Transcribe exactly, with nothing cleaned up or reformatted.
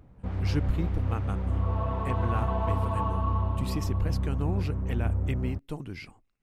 Je prie pour ma maman. Aime-la, mais vraiment. Tu sais, c'est presque un ange, elle a aimé tant de gens.